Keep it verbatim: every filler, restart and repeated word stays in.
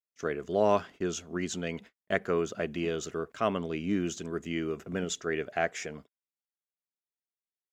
administrative law. His reasoning echoes ideas that are commonly used in review of administrative action.